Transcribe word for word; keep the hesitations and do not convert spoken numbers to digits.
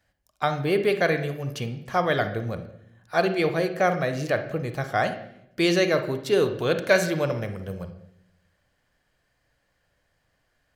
आं बे बेकारीनि उनथिं थाबायलांदोंमोन आरो बेवहाय गारनाय जिरादफोरनि थाखाय बे जायगाखौ जोबोद गाज्रि मोनामनाय मोनदोंमोन।